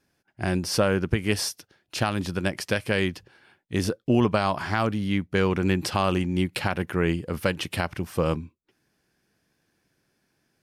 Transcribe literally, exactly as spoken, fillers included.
And so the biggest challenge of the next decade is all about how do you build an entirely new category of venture capital firm.